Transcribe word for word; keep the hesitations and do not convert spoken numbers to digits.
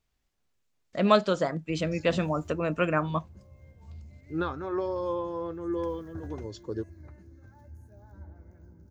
È molto semplice, mi piace molto come programma. No, non lo, non lo, non lo conosco.